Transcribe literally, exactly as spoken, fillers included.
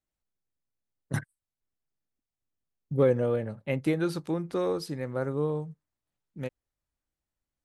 Bueno, bueno, entiendo su punto, sin embargo,